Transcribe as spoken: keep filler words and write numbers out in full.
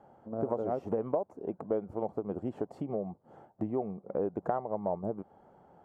Er was een zwembad. Ik ben vanochtend met Richard Simon de Jong, de cameraman, hebben